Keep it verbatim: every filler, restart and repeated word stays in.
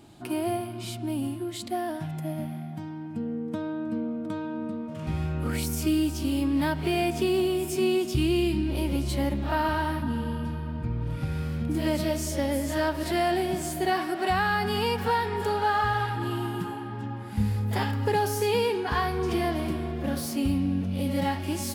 Kiež mi už dáte. Už cítím napětí, cítím i vyčerpání. Dveře se zavřely, strach brání kvantování. Tak prosím, anděli, prosím i draky.